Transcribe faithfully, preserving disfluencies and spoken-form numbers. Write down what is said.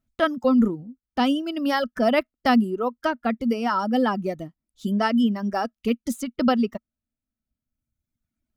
ಎಷ್ಟ್ ಅನ್ಕೊಂಡ್ರೂ ಟೈಮಿನ್ ಮ್ಯಾಲ್ ಕರೆಕ್ಟಾಗಿ ರೊಕ್ಕಾ ಕಟ್ಟದೇ ಆಗಲ್ಲಾಗ್ಯಾದ ಹಿಂಗಾಗಿ ನಂಗ ಕೆಟ್ ಸಿಟ್ ಬರ್ಲಿಕತ್ತದ.